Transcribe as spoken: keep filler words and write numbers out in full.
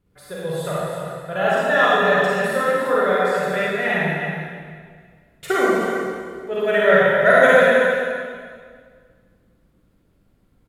That will start. But as of now, we've got ten starting quarterbacks as main man. Two with a winning record.